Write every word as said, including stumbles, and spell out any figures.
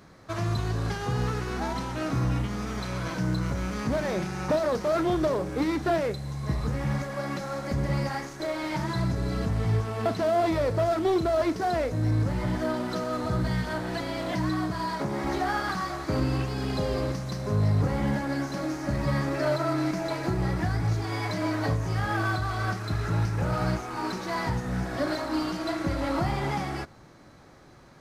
Viene, coro, todo el mundo, y dice... No se oye, todo el mundo dice...